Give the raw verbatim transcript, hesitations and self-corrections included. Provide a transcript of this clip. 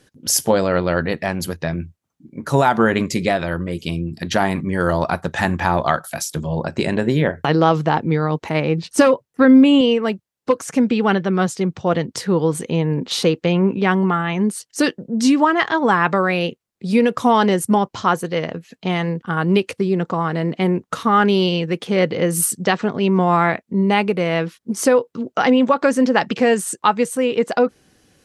spoiler alert, it ends with them collaborating together, making a giant mural at the Pen Pal Art Festival at the end of the year. I love that mural page. So for me, like, books can be one of the most important tools in shaping young minds. So do you want to elaborate? Unicorn is more positive, and uh, Nick the unicorn and, and Connie the kid is definitely more negative. So, I mean, what goes into that? Because obviously it's okay